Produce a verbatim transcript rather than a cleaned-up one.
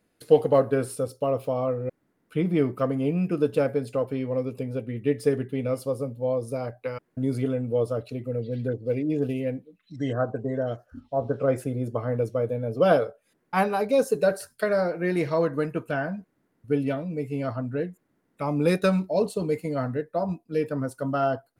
spoke about this as part of our preview coming into the Champions Trophy. One of the things that we did say between us, Vasant, was that uh, New Zealand was actually going to win this very easily, and we had the data of the tri-series behind us by then as well. And I guess that's kind of really how it went to plan. Will Young making one hundred, Tom Latham also making one hundred. Tom Latham has come back